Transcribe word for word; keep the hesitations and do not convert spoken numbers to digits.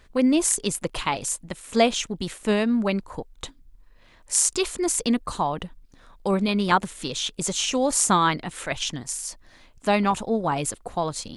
When this is the case, the flesh will be firm when cooked. Stiffness in a cod or in any other fish is a sure sign of freshness, though not always of quality.